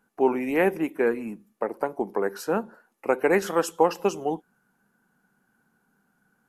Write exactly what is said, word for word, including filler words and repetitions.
Polièdrica i, per tant complexa, requereix respostes múltiples.